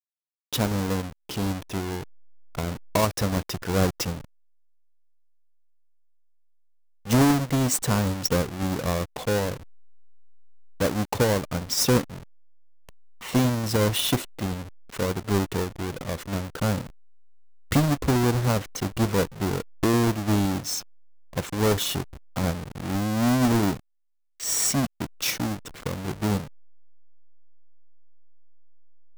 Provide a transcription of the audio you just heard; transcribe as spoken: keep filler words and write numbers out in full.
channeling came through an automatic writing. During these times that we are called, that we call uncertain, things are shifting for the greater good of mankind. People will have to give up their old ways of worship and really seek the truth from within.